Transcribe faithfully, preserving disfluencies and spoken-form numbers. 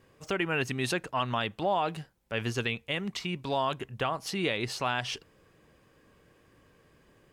thirty minutes of music on my blog by visiting mtblog.ca slash